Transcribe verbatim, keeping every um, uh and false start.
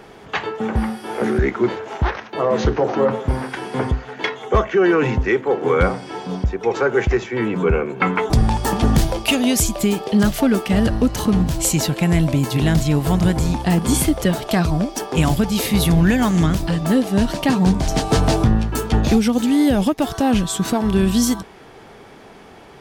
Je vous écoute. Alors, c'est pourquoi? Par curiosité, pour voir. C'est pour ça que je t'ai suivi, bonhomme. Curiosité, l'info locale autrement. C'est sur Canal B du lundi au vendredi à dix-sept heures quarante et en rediffusion le lendemain à neuf heures quarante. Et aujourd'hui, reportage sous forme de visite